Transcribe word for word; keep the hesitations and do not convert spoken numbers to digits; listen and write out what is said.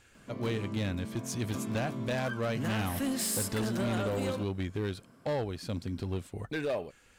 That way, again, if it's if it's that bad right now, that doesn't mean it always will be. There is always something to live for. There's always.